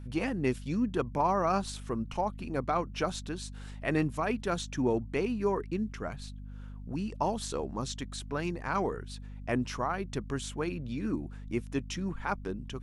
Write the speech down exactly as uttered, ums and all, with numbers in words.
Again, if you debar us from talking about justice and invite us to obey your interest, we also must explain ours and try to persuade you if the two happen to